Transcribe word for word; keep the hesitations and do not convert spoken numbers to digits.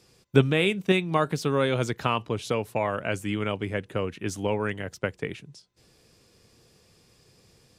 The main thing Marcus Arroyo has accomplished so far as the U N L V head coach is lowering expectations.